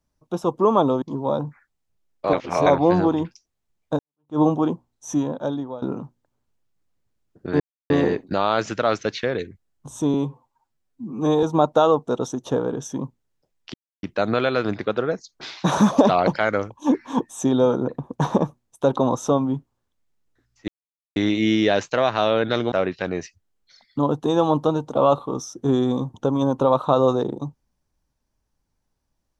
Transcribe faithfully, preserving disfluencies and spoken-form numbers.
Peso Pluma lo vi igual. Por Conocí a favor, Peso Bunbury. Pluma. Que Bunbury, sí, al igual. Eh, Eh, no, este trabajo está chévere. sí, es matado, pero sí chévere, sí. Quitándole a las veinticuatro horas, está bacano. Sí, lo, lo- estar como zombie. ¿Y, y has trabajado en algo ahorita en ese? No, he tenido un montón de trabajos. Eh, también he trabajado de,